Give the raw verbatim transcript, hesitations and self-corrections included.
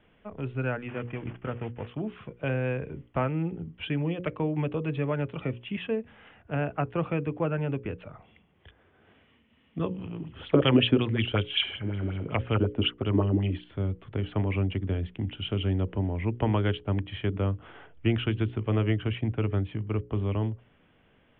z realizacją i z pracą posłów. Pan przyjmuje taką metodę działania trochę w ciszy, a trochę dokładania do pieca. No, staramy się rozliczać afery też, które mają miejsce tutaj w samorządzie gdańskim, czy szerzej na Pomorzu, pomagać tam, gdzie się da. Większość, zdecydowana większość interwencji wbrew pozorom